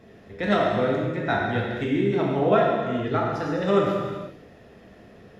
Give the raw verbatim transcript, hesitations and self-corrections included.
Kết hợp với cái tản nhiệt khí hầm hố ấy thì lắp sẽ dễ hơn.